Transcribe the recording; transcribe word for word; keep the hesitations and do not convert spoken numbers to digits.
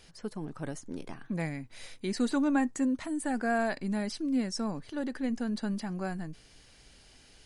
소송을 걸었습니다. 네, 이 소송을 맡은 판사가 이날 심리에서 힐러리 클린턴 전 장관한테